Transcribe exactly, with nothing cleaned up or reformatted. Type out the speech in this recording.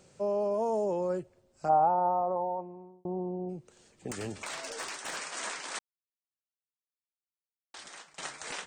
아론.